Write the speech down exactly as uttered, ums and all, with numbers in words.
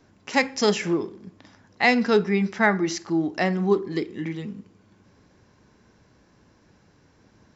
Cactus Road Anchor Green Primary School and Woodleigh Link